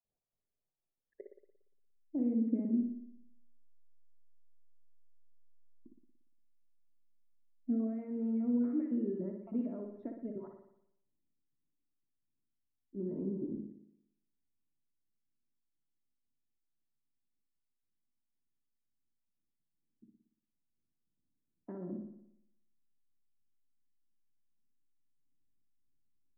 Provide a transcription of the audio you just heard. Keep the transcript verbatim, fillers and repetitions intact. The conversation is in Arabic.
أيا كان. هو يعني هو عمل فريق أو شكل لوحده من الأنمي. اه.